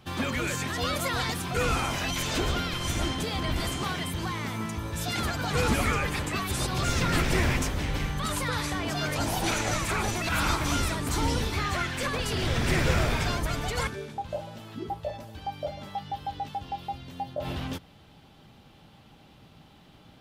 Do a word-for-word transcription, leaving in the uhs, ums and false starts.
No good. Jesus! Dead of this modest land. No good. I shall shine. Dead. Struck by a burning sword. Deliver my enemies unto me. Power to thee.